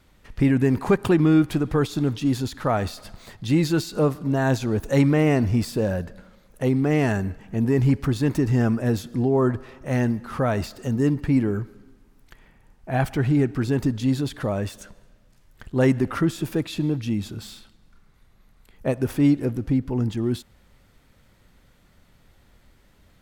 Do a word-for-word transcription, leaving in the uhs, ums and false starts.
Peter then quickly moved to the person of Jesus Christ. Jesus of Nazareth, a man, he said, a man. And then he presented him as Lord and Christ. And then Peter, after he had presented Jesus Christ, laid the crucifixion of Jesus at the feet of the people in Jerusalem.